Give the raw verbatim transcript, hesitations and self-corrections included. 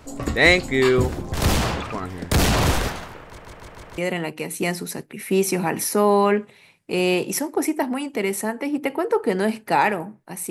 Thank you. What's going on here? Piedra en la que hacían sus sacrificios al sol. Eh, y son cositas muy interesantes y te cuento que no es caro, así